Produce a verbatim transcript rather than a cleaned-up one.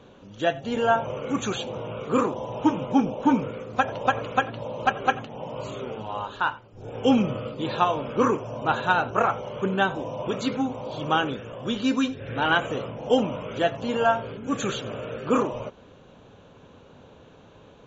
Jadilah putus. Geru. Hum, hum, hum. Pat, pat, pat, pat, pat. Swaha. Um. Ihau guru. Mahabra. Punahu. Wujibu. Himani. Wihiwi. Manase. Um. Jadilah putus. Geru.